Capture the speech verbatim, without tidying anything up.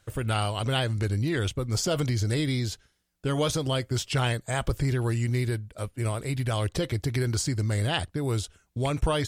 for now. I mean, I haven't been in years, but in the seventies and eighties, there wasn't like this giant amphitheater where you needed a, you know, an eighty dollar ticket to get in to see the main act. It was one price